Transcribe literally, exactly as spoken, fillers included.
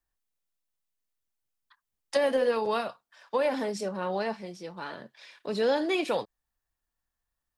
对对对，我我也很喜欢我也很喜欢。我觉得那种